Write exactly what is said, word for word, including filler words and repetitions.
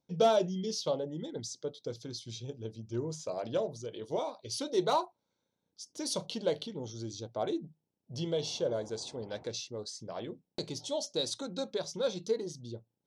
débat animé sur un animé, même si c'est pas tout à fait le sujet de la vidéo, ça a un lien, vous allez voir. Et ce débat, c'était sur Kill la Kill, dont je vous ai déjà parlé, Dimaishi à la réalisation et Nakashima au scénario. La question, c'était est-ce que deux personnages étaient lesbiens?